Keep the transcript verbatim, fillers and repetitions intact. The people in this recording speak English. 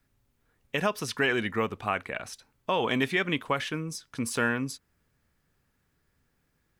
It helps us greatly to grow the podcast. Oh, and if you have any questions, concerns,